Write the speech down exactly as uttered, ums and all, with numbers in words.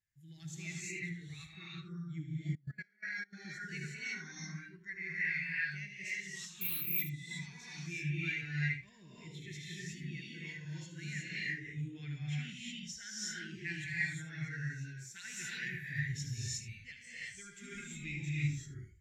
Los Angeles proper, you won't run out because later on we're going to have Dennis talking to Ross and being like, like, oh, it's just convenient that all this land that you want to cheat suddenly has one as a side effect of this. Yes, there are two people being screwed.